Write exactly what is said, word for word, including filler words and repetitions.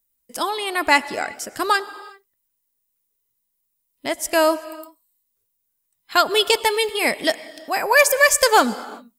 It's only in our backyard, so come on. Let's go. Help me get them in here. Look, where, where's the rest of them?